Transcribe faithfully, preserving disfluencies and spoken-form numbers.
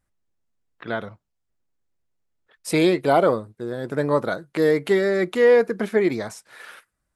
Claro. Sí, claro, te, te tengo otra. ¿Qué, qué, qué te preferirías?